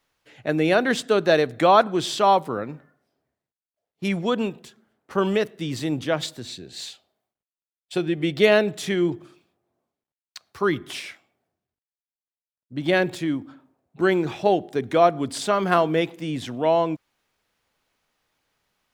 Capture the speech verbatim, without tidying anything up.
And they understood that if God was sovereign, He wouldn't permit these injustices. So they began to preach, began to bring hope that God would somehow make these wrong